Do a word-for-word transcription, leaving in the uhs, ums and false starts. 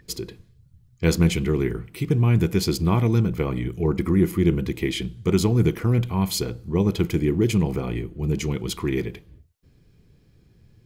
As mentioned earlier, keep in mind that this is not a limit value or degree of freedom indication, but is only the current offset relative to the original value when the joint was created.